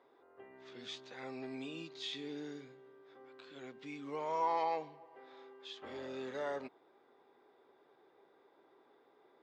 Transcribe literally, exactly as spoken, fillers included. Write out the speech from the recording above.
First time to meet you, how could I be wrong? I swear that I've